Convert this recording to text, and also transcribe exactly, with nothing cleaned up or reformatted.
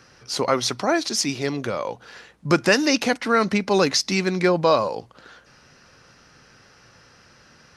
So I was surprised to see him go. But then they kept around people like Stephen Guilbeault.